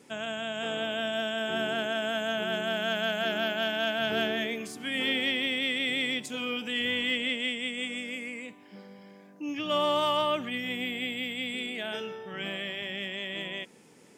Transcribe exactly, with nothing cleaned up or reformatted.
Thanks be to thee, glory and praise.